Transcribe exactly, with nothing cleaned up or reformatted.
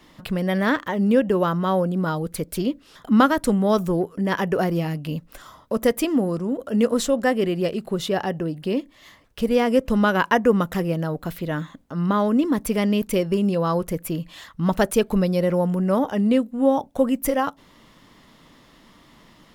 Kĩmenana nĩ ũndũ wa mawoni ma ũteti magatũmwo thũ na andũ arĩa angĩ. Ũteti mũũru nĩ ũcũngagĩrĩria ikuũ cia andũ aingĩ, kĩrĩa gĩtũmaga andũ makagĩa na ũkabira. Mawoni matiganĩte thĩinĩ wa ũteti mabatiĩ kũmenyererwo mũno nĩguo kũgitĩra